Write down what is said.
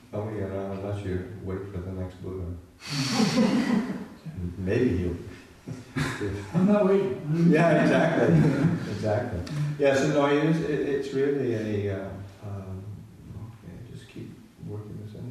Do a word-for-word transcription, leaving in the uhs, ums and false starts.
Oh yeah, no, unless you wait for the next Buddha. Maybe he'll... I'm not waiting. Yeah, exactly. Exactly. Yeah, so no, it is, it, it's really a... Uh, um, okay, just keep working this in.